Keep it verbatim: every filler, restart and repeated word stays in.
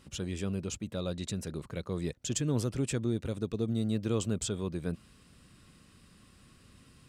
przewieziony do szpitala dziecięcego w Krakowie. Przyczyną zatrucia były prawdopodobnie niedrożne przewody wędrówki.